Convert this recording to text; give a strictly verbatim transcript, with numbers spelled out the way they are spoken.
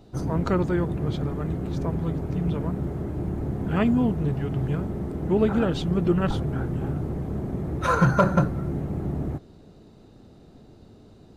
Ankara'da yoktu mesela. Ben ilk İstanbul'a gittiğim zaman hangi yol ne diyordum ya? Yola girersin ve dönersin yani ya.